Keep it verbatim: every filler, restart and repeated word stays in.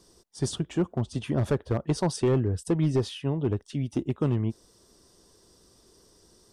Ces structures constituent un facteur essentiel de la stabilisation de l'activité économique.